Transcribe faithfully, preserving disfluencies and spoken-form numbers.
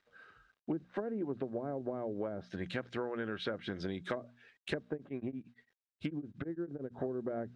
With Freddie, it was the wild, wild west, and he kept throwing interceptions, and he caught, kept thinking he he was bigger than a quarterback